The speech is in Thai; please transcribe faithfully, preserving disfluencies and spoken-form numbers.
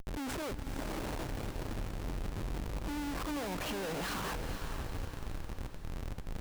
รู้สึกไม่ค่อยโอเคค่ะ